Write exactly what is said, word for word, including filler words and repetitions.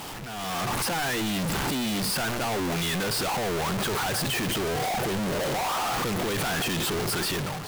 那在第三到五年的时候，我们就开始去做规模化，更规范去做这些东西。